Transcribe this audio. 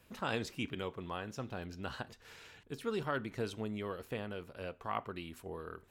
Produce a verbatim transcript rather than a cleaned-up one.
Sometimes keep an open mind, sometimes not. It's really hard because when you're a fan of a property for